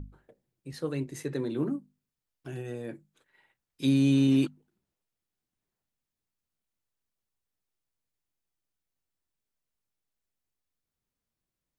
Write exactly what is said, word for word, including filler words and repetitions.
I S O veintisiete mil uno. Eh, y